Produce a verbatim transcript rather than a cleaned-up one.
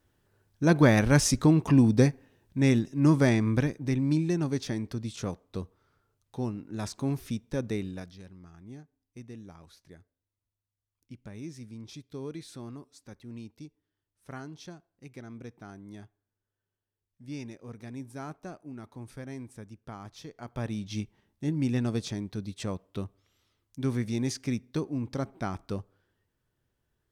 La guerra si conclude nel novembre del millenovecentodiciotto con la sconfitta della Germania e dell'Austria. I paesi vincitori sono Stati Uniti, Francia e Gran Bretagna. Viene organizzata una conferenza di pace a Parigi nel millenovecentodiciotto, dove viene scritto un trattato.